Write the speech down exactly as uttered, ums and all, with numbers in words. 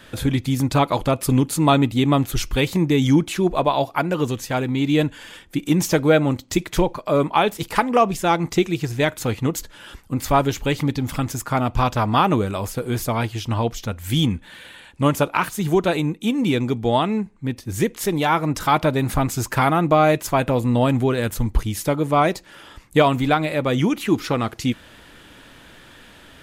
Natürlich diesen Tag auch dazu nutzen, mal mit jemandem zu sprechen, der YouTube, aber auch andere soziale Medien wie Instagram und TikTok ähm, als, ich kann glaube ich sagen, tägliches Werkzeug nutzt. Und zwar, wir sprechen mit dem Franziskaner Pater Manuel aus der österreichischen Hauptstadt Wien. neunzehnhundertachtzig wurde er in Indien geboren. Mit siebzehn Jahren trat er den Franziskanern bei. zweitausendneun wurde er zum Priester geweiht. Ja, und wie lange er bei YouTube schon aktiv